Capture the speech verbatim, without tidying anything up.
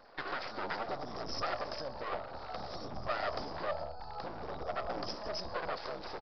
Estas informações